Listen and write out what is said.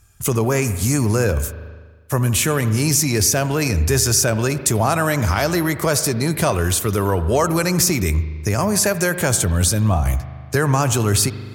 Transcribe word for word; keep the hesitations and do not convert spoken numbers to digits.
For the way you live. From ensuring easy assembly and disassembly to honoring highly requested new colors for their award-winning seating, they always have their customers in mind. Their modular seat